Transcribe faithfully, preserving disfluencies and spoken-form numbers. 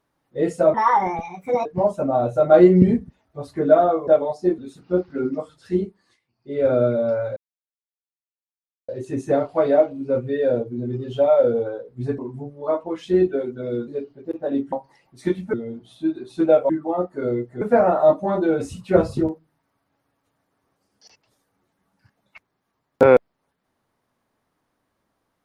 Et ça, euh, ça m'a, ça m'a ému parce que là, l'avancée de ce peuple meurtri et, euh, et c'est, c'est incroyable. Vous avez, euh, vous avez déjà, euh, vous, êtes, vous vous rapprochez de, de vous êtes peut-être allé plus loin. Est-ce que tu peux euh, ceux, ceux d'avant plus loin que, que faire un, un point de situation?